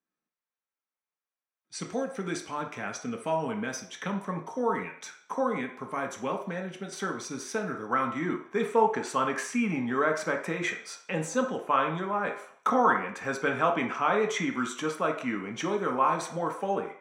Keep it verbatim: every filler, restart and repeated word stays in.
Support for this podcast and the following message come from Corient. Corient provides wealth management services centered around you. They focus on exceeding your expectations and simplifying your life. Corient has been helping high achievers just like you enjoy their lives more fully.